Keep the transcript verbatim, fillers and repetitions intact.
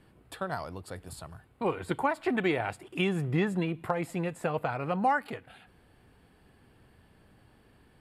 turnout it looks like this summer. Well, there's a question to be asked. Is Disney pricing itself out of the market?